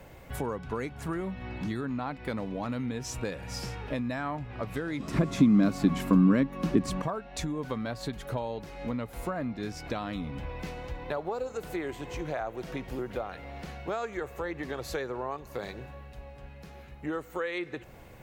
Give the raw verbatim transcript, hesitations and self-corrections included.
For a breakthrough, you're not going to want to miss this. And now, a very touching message from Rick. It's part two of a message called When a Friend is Dying. Now, what are the fears that you have with people who are dying? Well, you're afraid you're going to say the wrong thing. You're afraid that